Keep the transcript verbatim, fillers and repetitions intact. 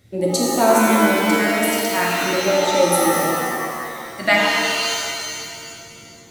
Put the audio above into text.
in the two thousand one terrorist attack in the World Trade Center. The back